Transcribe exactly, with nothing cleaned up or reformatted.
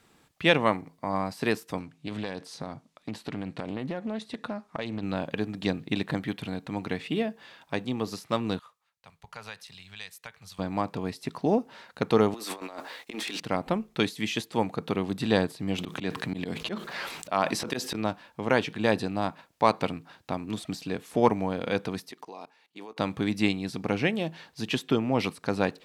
Первым а, средством является инструментальная диагностика, а именно рентген или компьютерная томография. Одним из основных там, показателей является так называемое матовое стекло, которое вызвано инфильтратом, то есть веществом, которое выделяется между клетками легких. А, и, соответственно, врач, глядя на паттерн, там, ну, в смысле, форму этого стекла, его там поведение, изображение, зачастую может сказать,